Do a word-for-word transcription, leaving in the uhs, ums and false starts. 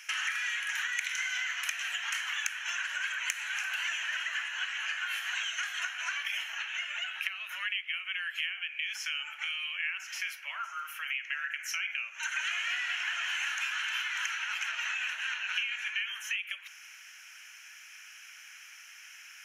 California Governor Gavin Newsom, who asks his barber for the American Psycho. He has announced a complete